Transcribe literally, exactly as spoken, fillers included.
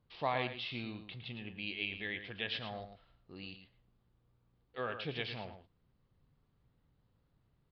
tried to continue to be a very traditionally, or a traditional